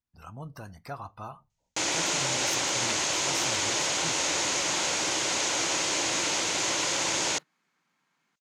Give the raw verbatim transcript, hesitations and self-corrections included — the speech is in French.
de la montagne Carapa,